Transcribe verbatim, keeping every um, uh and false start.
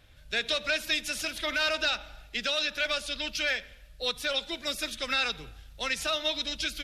Da je to predstavnica srpskog naroda i da ovdje treba se odlučuje o celokupnom srpskom narodu. Oni samo mogu da učestvuju